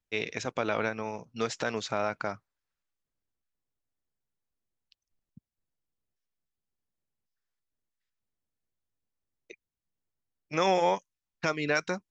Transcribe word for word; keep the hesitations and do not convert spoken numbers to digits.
Eh, esa palabra no, no es tan usada acá. No, caminata.